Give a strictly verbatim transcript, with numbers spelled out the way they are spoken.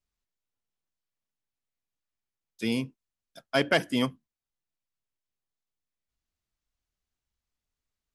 Sim, aí pertinho.